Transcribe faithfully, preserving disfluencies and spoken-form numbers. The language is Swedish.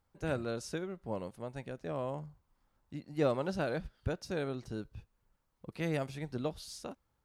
inte heller sur på honom, för man tänker att ja, gör man det så här öppet så är det väl typ okej, okay, han försöker inte låtsas.